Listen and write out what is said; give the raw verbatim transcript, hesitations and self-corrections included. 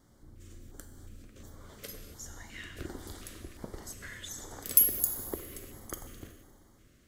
So I have this purse.